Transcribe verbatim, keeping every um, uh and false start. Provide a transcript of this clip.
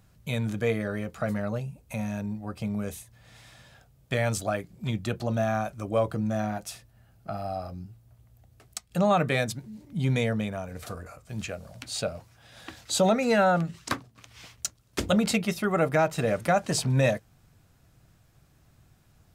in the Bay Area primarily, and working with bands like New Diplomat, The Welcome Mat, um, and a lot of bands you may or may not have heard of in general. So, so let me um, let me take you through what I've got today. I've got this mix.